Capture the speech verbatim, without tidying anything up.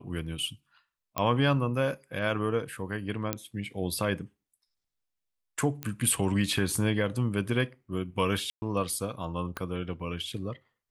uyanıyorsun. Ama bir yandan da eğer böyle şoka girmemiş olsaydım çok büyük bir sorgu içerisine girdim ve direkt böyle barışçılarsa, anladığım kadarıyla barışçılar.